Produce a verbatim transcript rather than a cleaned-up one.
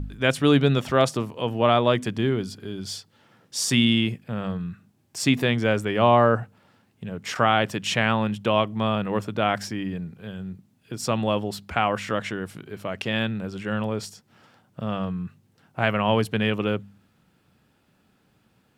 that's really been the thrust of, of what I like to do is is see um, see things as they are, you know, try to challenge dogma and orthodoxy and, and at some levels power structure if if I can as a journalist. Um, I haven't always been able to